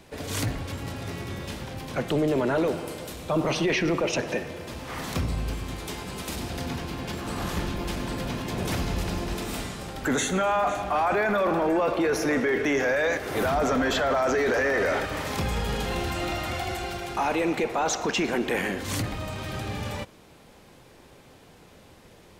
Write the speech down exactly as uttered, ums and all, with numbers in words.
अगर तुम इन्हें मना लो तो हम प्रोसीजर शुरू कर सकते हैं। कृष्णा आर्यन और महुआ की असली बेटी है। राज हमेशा राज ही रहेगा। आर्यन के पास कुछ ही घंटे हैं।